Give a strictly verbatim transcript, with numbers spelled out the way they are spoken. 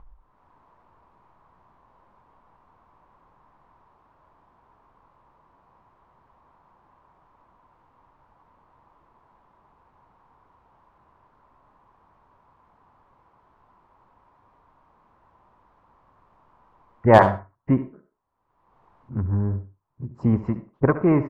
Ya, sí. Ujú. Sí, sí, creo que